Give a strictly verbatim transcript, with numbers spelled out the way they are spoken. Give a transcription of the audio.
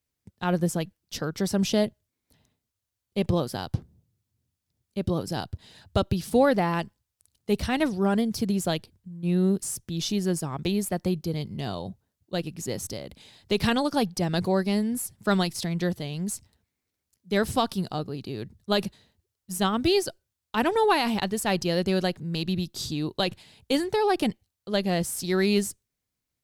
out of this like church or some shit, it blows up. It blows up. But before that, they kind of run into these like new species of zombies that they didn't know like existed. They kind of look like Demogorgons from like Stranger Things. They're fucking ugly, dude. Like zombies, I don't know why I had this idea that they would like maybe be cute. Like, isn't there like an like a series